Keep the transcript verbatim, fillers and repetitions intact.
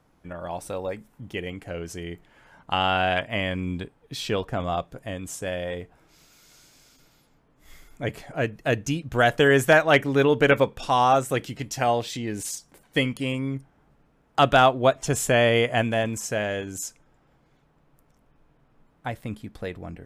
are also like getting cozy. Uh, and she'll come up and say, like a, a deep breath. There is that like little bit of a pause. Like you could tell she is thinking about what to say, and then says, I think you played wonderfully.